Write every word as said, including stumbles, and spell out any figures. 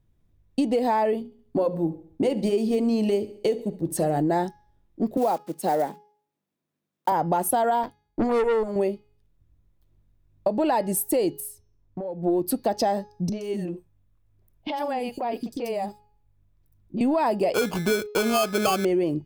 idegharị maọbụ mebie ihe niile ekwupụtara na nkwuwapụtara a gbasara nnwere onwe, ọbụladị steeti maọbụ otu kacha dị elu. Ha enweghịkwa ike ya. Iwu a ga-ejide onye ọbụla mere nke